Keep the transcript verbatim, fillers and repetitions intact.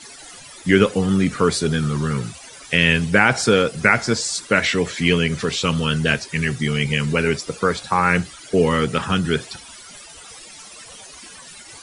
You're the only person in the room. And that's a that's a special feeling for someone that's interviewing him, whether it's the first time or the hundredth time.